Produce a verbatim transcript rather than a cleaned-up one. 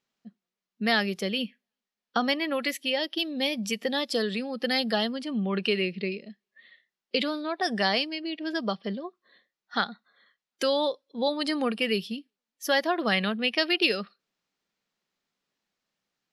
मैं आगे चली। अब मैंने नोटिस किया कि मैं जितना चल रही हूँ उतना एक गाय मुझे मुड़ के देख रही है। It was not a guy, may be it was a buffalo. हाँ, तो वो मुझे मुड़ के देखी। सो I thought why not make a video.